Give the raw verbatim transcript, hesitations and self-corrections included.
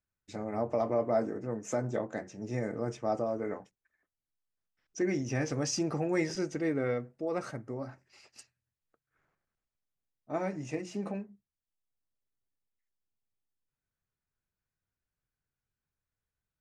生，然后巴拉巴拉巴拉有这种三角感情线，乱七八糟这种。这个以前什么星空卫视之类的播的很多啊，以前星空